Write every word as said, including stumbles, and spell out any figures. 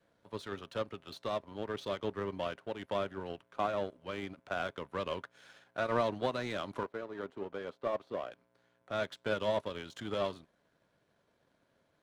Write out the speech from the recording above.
Officers attempted to stop a motorcycle driven by twenty-five-year-old Kyle Wayne Pack of Red Oak at around one a m for failure to obey a stop sign. Pack sped off on his two thousand